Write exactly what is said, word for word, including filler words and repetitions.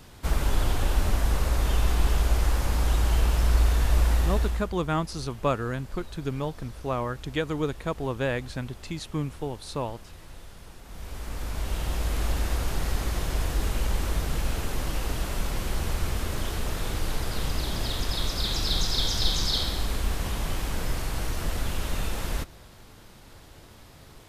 Melt a couple of ounces of butter and put to the milk and flour together with a couple of eggs and a teaspoonful of salt.